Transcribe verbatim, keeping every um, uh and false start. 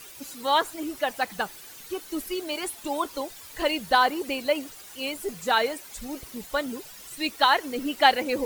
ਵਿਸ਼ਵਾਸ ਨਹੀਂ ਕਰ ਸਕਦਾ ਕਿ ਤੁਸੀਂ ਮੇਰੇ ਸਟੋਰ ਤੋਂ ਖਰੀਦਦਾਰੀ ਦੇ ਲਈ ਇਸ ਜਾਇਜ਼ ਛੂਟ ਕੂਪਨ ਨੂੰ ਸਵੀਕਾਰ ਨਹੀਂ ਕਰ ਰਹੇ ਹੋ।